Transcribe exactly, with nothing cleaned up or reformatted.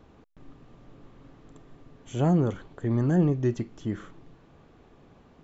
жанр криминальный детектив